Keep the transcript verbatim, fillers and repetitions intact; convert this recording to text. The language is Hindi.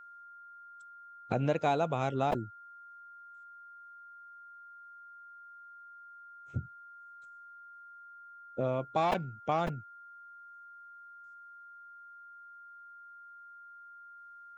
अंदर काला बाहर लाल। अ, पान पान।